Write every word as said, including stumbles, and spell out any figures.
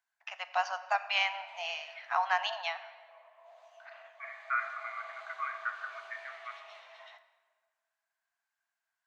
que le pasó también eh, a una niña.